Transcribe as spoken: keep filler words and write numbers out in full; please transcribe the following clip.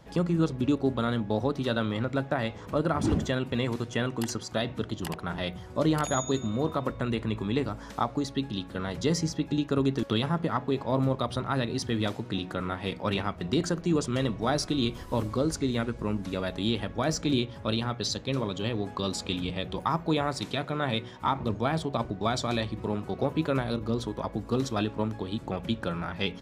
क्योंकि viewers video को बनाने में बहुत ही ज़्यादा मेहनत लगता है। और अगर आप लोग चैनल पे नए हो तो चैनल को भी सब्सक्राइब करके जरूर रखना है। और यहाँ पे आपको एक मोर का बटन देखने को मिलेगा, आपको इस पर क्लिक करना है। जैसे इस पर क्लिक करोगे तो यहाँ पे आपको एक और मोर का ऑप्शन आ जाएगा, इस पर भी आपको क्लिक करना है। और यहाँ पे देख सकती हो मैंने बॉयज़ के लिए और गर्ल्स के लिए यहाँ पे प्रॉम्प्ट दिया हुआ है, तो ये है बॉयज़ के लिए और यहाँ पे सेकंड वाला जो है वो गर्ल्स के लिए है। तो आपको यहाँ से क्या करना है, आप अगर बॉयज़ हो तो आपको बॉयज़ वाले ही प्रॉम्प्ट को कॉपी करना है, अगर गर्ल्स हो तो आपको गर्ल्स वाले प्रॉम्प्ट को ही कॉपी करना है।